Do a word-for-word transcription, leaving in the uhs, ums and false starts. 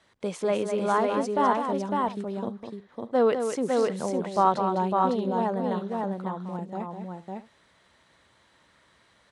This lazy life is bad for young people, though it suits an old body like me well enough in calm weather.